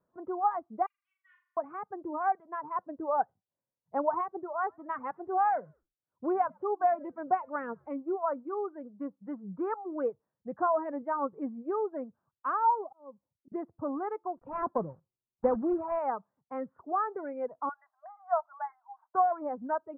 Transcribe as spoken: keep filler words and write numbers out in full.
happened to us. That what happened to her did not happen to us. And what happened to us did not happen to her. We have two very different backgrounds, and you are using this, this dimwit, Nikole Hannah-Jones is using all of this political capital that we have and squandering it on this mediocre lady whose story has nothing